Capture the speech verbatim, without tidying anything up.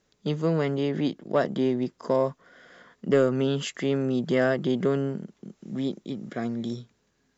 even when they read what they recall the mainstream media they don't read IT blindly